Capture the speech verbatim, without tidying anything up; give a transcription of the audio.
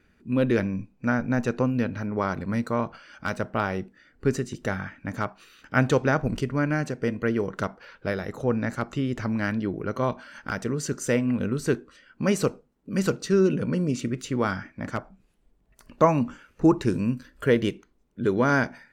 เมื่อเดือนน น่าจะต้นเดือนธันวาหรือไม่ก็อาจจะปลายพฤศจิกายนนะครับอ่านจบแล้วผมคิดว่าน่าจะเป็นประโยชน์กับหลายๆคนนะครับที่ทำงานอยู่แล้วก็อาจจะรู้สึกเซ็งหรือรู้สึกไม่สดไม่สดชื่นหรือไม่มีชีวิตชีวานะครับต้องพูดถึงเครดิตหรือว่า